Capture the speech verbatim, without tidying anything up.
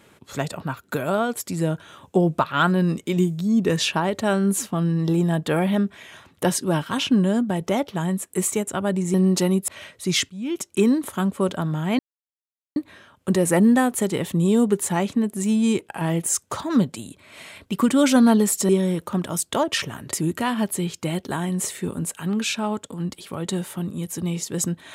vielleicht auch nach Girls, dieser urbanen Elegie des Scheiterns von Lena Durham. Das Überraschende bei Deadlines ist jetzt aber diese Jenny. Sie spielt in Frankfurt am Main und der Sender Z D F Neo bezeichnet sie als Comedy. Die Kulturjournalistin kommt aus Deutschland. Sylka hat sich Deadlines für uns angeschaut und ich wollte von ihr zunächst wissen,